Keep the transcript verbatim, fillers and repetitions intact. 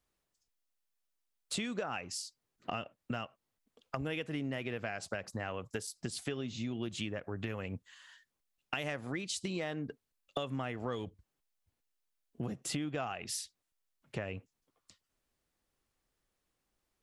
Two guys. Uh, now, I'm going to get to the negative aspects now of this, this Phillies eulogy that we're doing. I have reached the end of my rope with two guys. Okay.